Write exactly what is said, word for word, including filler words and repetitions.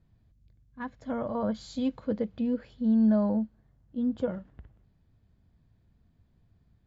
After all, she could do him no injury.